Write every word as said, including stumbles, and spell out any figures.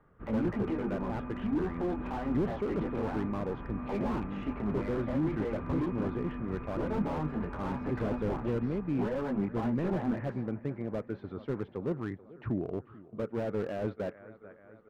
And you can give her the most beautiful time your service delivery models can change she can for those users. That personalization we were talking about is that there, there may be the management hadn't been thinking about this as a service delivery tool, but rather as that